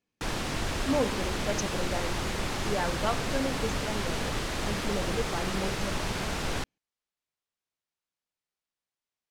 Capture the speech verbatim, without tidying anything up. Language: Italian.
Molte le specie presenti, sia autoctone che straniere, alcune delle quali molto rare.